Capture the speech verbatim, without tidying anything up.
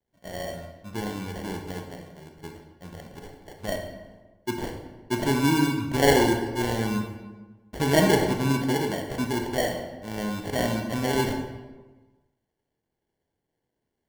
uh, during the business and that it's it's a huge growth in tremendous new quarterbacks, he just said, and and and there's